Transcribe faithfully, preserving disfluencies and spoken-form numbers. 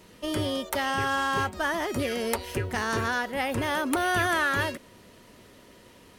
காப்பது காரணமாக